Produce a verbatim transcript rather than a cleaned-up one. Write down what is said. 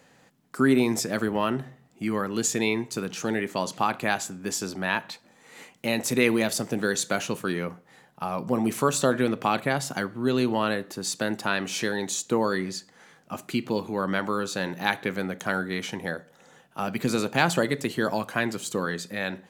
Greetings, everyone. You are listening to the Trinity Falls podcast. This is Matt, and today we have something very special for you. Uh, when we first started doing the podcast, I really wanted to spend time sharing stories of people who are members and active in the congregation here. Uh, because as a pastor, I get to hear all kinds of stories, and